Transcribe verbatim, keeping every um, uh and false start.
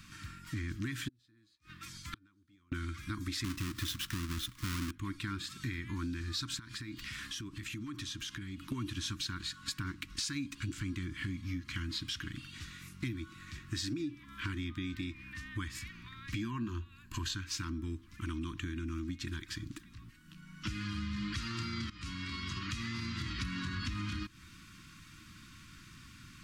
uh, references, and that will be on our, that will be sent out to subscribers on the podcast uh, on the Substack site. So if you want to subscribe, go onto the Substack site and find out how you can subscribe. Anyway, this is me, Harry Brady, with Bjorna Possa Sambo, and I'm not doing a Norwegian accent.